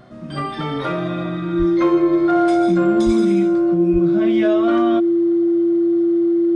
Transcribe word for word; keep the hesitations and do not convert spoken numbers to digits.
na Tuhan, ngunit kung hayaan